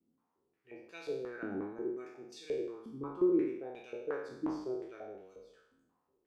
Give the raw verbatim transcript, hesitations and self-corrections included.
Nel caso generale la ripartizione dei consumatori dipende dal prezzo fissato dal negozio.